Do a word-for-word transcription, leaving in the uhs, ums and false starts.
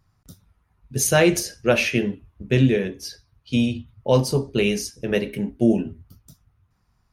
Besides Russian billiards, he also plays American pool.